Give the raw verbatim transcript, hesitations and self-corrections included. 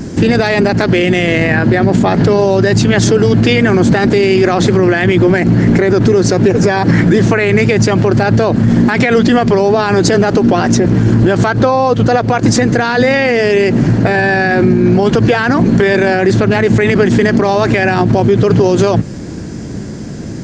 Fine dai, è andata bene, abbiamo fatto decimi assoluti nonostante i grossi problemi, come credo tu lo sappia già, di freni che ci hanno portato anche all'ultima prova, non ci è andato pace. Abbiamo fatto tutta la parte centrale eh, molto piano per risparmiare i freni per il fine prova che era un po' più tortuoso.